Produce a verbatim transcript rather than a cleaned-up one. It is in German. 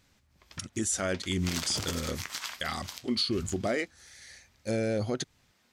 ist halt eben, äh, ja, unschön. Wobei, äh, heute